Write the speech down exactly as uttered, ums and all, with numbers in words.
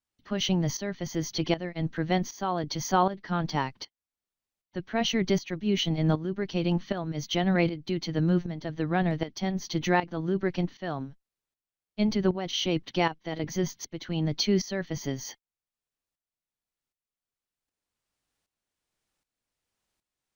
pushing the surfaces together and prevents solid-to-solid contact. The pressure distribution in the lubricating film is generated due to the movement of the runner that tends to drag the lubricant film into the wedge-shaped gap that exists between the two surfaces.